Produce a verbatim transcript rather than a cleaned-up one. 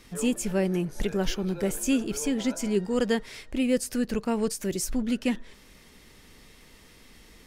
Дети войны, приглашенных гостей и всех жителей города приветствует руководство республики.